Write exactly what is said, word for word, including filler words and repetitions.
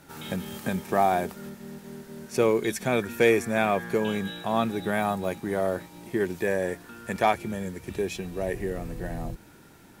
and, and thrive. So it's kind of the phase now of going onto the ground like we are here today and documenting the condition right here on the ground.